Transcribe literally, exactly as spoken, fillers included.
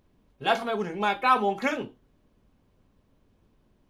แล้วทำไมคุณถึงมาเก้าโมงครึ่ง